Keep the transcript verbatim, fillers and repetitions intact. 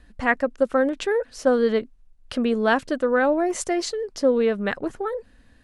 pack up the furniture so that it can be left at the railway station till we have met with one?